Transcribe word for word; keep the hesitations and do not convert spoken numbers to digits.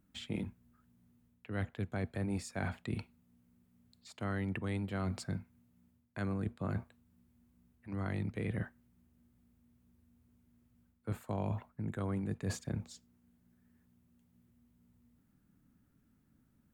Machine, directed by Benny Safdie, starring Dwayne Johnson, Emily Blunt, and Ryan Bader. The Fall and Going the Distance.